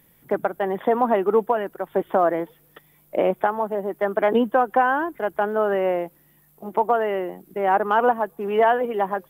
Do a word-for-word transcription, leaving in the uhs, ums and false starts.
que pertenecemos al grupo de profesores. Eh, estamos desde tempranito acá tratando de un poco de, de armar las actividades y las acciones